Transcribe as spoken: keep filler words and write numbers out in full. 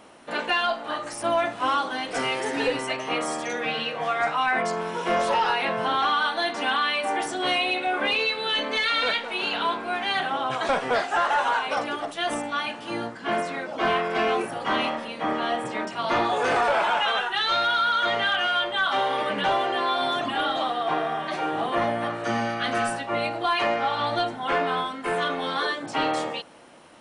About books or politics, music, history, or art. Should I apologize for slavery? Would that be awkward at all? I don't just like you cause you're black, I also like you cause you're tall. No, no, no, no, no, no, no, no. I'm just a big white ball of hormones. Someone teach me.